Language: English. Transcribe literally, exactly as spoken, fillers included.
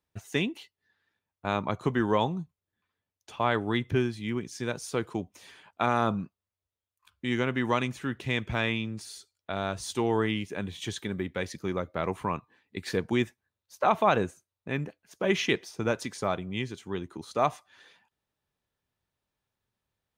I think. Um, I could be wrong. TIE Reapers. You see, that's so cool. Um, you're going to be running through campaigns, uh, stories, and it's just going to be basically like Battlefront, except with starfighters and spaceships. So that's exciting news. It's really cool stuff.